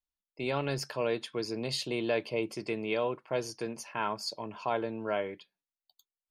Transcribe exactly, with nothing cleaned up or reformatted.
The Honors College was initially located in the old President's House on Highland Road.